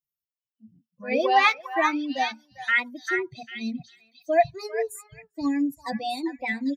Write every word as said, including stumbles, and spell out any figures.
Greyback from the Advocacy Pitman, Fortman's forms a band down the